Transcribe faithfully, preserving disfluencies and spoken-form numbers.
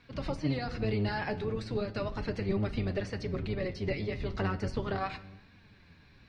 بتفاصيل أخبارنا، الدروس توقفت اليوم في مدرسة بورقيبة الابتدائية في القلعة الصغرى.